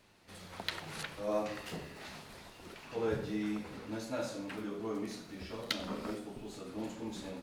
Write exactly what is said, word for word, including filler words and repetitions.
Kolēģi, mēs neesam vēl joprojām izskatījuši jautājumu par Ventspils pilsētas domas komisijām.